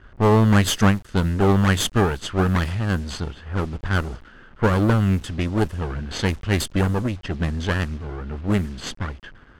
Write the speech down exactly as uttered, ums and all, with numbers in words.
All my strength and all my spirits were in my hands that held the paddle, for I longed to be with her in a safe place beyond the reach of men's anger and of women's spite.